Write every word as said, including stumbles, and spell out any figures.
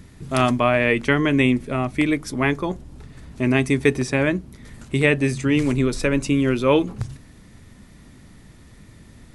um, by a German named uh, Felix Wankel in nineteen fifty-seven. He had this dream when he was seventeen years old.